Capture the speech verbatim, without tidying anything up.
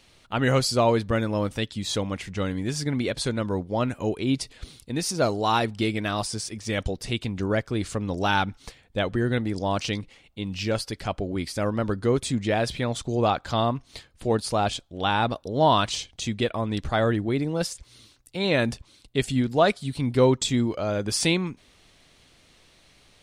I'm your host, as always, Brendan Lowe, and thank you so much for joining me. This is going to be episode number one oh eight, and this is a live gig analysis example taken directly from the lab that we're going to be launching in just a couple weeks. Now remember, go to jazzpianoschool.com forward slash lab launch to get on the priority waiting list. And if you'd like, you can go to uh, the same